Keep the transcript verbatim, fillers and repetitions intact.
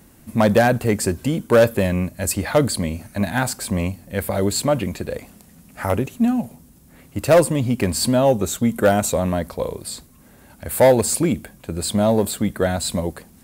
My dad takes a deep breath in as he hugs me and asks me if I was smudging today. How did he know? He tells me he can smell the sweetgrass on my clothes. I fall asleep to the smell of sweetgrass smoke